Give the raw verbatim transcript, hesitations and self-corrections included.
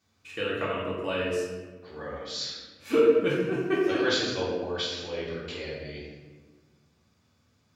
Shit are coming into place. Gross. Licorice is the worst flavor candy.